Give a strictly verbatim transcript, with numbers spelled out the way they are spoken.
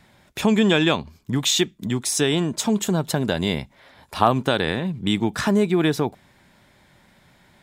평균 연령 육십육 세인 청춘 합창단이 다음 달에 미국 카네기홀에서